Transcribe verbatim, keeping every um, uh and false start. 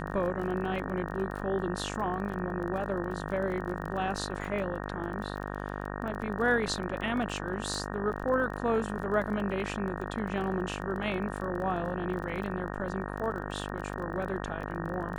boat on a night when it blew cold and strong, and when the weather was varied with blasts of hail at times, might be wearisome to amateurs, the reporter closed with the recommendation that the two gentlemen should remain, for a while at any rate, in their present quarters, which were weather-tight and warm.